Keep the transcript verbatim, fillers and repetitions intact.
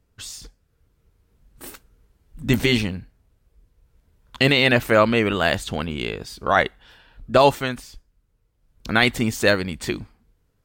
division in the N F L, maybe the last twenty years, right? Dolphins, nineteen seventy-two.